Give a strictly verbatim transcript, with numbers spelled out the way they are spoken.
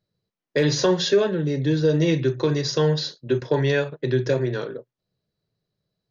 Elle sanctionne les deux années de connaissances de première et de terminale.